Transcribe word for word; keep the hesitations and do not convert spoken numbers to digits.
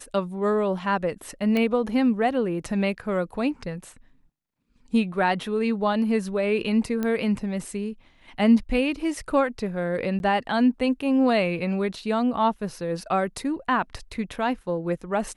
of rural habits enabled him readily to make her acquaintance. He gradually won his way into her intimacy, and paid his court to her in that unthinking way in which young officers are too apt to trifle with rustic